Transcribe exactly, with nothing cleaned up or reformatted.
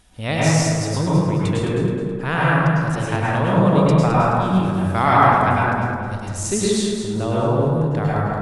Yes, it's hungry too, and as it had no money to buy even a garden, it insists to low in the dark.